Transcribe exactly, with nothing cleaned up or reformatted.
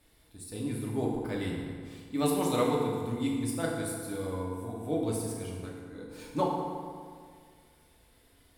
То есть они из другого поколения. И, возможно, работают в других местах, то есть в, в области, скажем так. Но